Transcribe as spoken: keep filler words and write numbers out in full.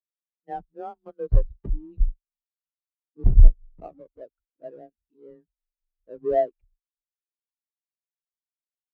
Now, if you're on Windows X P, this next pop-up like right around here, it'll be like